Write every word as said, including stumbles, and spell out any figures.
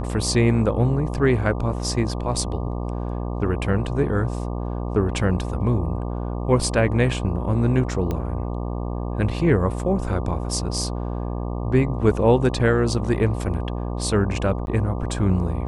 foreseen the only three hypotheses possible: the return to the Earth, the return to the Moon, or stagnation on the neutral line. And here a fourth hypothesis, big with all the terrors of the infinite, surged up inopportunely